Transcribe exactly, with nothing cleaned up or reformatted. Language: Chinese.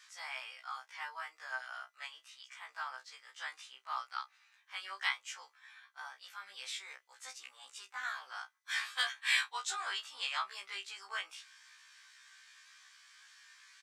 在呃台湾的媒体看到了这个专题报道，很有感触。呃，一方面也是我自己年纪大了，呵呵我终有一天也要面对这个问题。